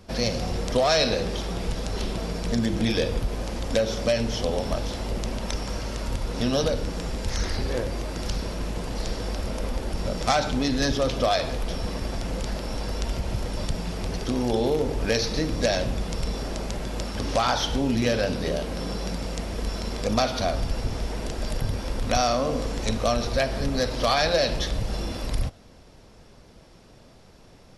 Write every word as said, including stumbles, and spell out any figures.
Toilet in the village, they spend so much. You know that? Yeah. The first business was toilet. To restrict them to pass school here and there, they must have. Now, in constructing the toilet,